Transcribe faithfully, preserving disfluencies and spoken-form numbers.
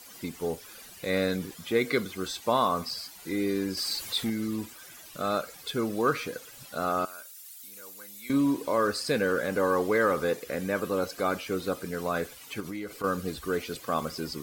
people. And Jacob's response is to uh, to worship. Uh, you know, when you are a sinner and are aware of it, and nevertheless God shows up in your life to reaffirm his gracious promises,